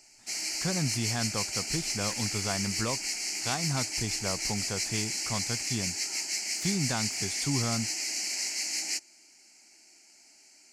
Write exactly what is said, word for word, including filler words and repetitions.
können Sie Herrn Doktor Pichler unter seinem Blog reinhard pichler punkt a t kontaktieren. Vielen Dank fürs Zuhören.